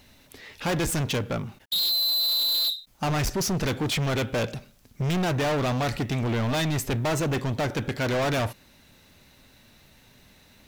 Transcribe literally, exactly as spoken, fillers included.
Haideți să începem! Am mai spus în trecut și mă repet. Mina de aur a marketingului online este baza de contacte pe care o are